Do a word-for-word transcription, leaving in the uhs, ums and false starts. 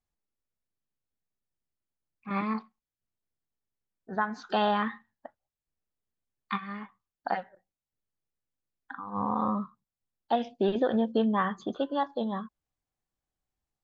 À, jump scare. À, vậy. Ồ. Ê, ví dụ như phim nào chị thích nhất, phim nào?